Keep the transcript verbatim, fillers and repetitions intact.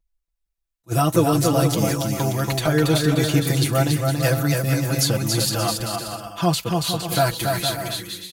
Without the ones like you, who work tirelessly to keep things running, everything would suddenly stop. Hospitals, factories,